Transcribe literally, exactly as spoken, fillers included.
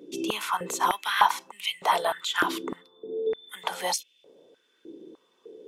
dir von zauberhaften Winterlandschaften und du wirst